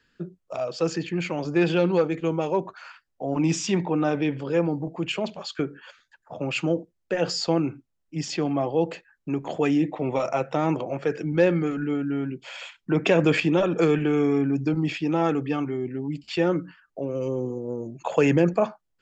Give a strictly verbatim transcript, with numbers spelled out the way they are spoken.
Ah, ça, c'est une chance. Déjà, nous, avec le Maroc, on estime qu'on avait vraiment beaucoup de chance parce que, franchement, personne ici au Maroc ne croyait qu'on va atteindre, en fait, même le, le, le- le quart de finale, euh, le, le demi-finale ou bien le, le huitième, on croyait même pas.